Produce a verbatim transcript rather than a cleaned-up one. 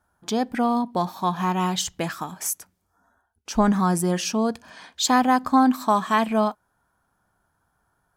جب را با خواهرش بخواست. چون حاضر شد، شرکان خواهر را